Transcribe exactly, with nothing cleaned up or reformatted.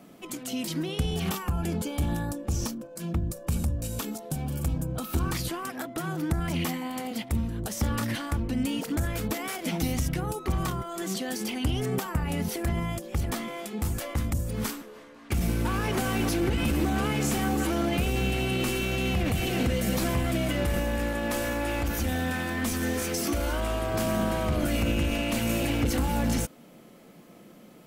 To teach me how to dance, a foxtrot above my head, a sock hop beneath my bed, a disco ball is just hanging by a thread. I like to make myself believe this planet Earth turns slowly. It's hard to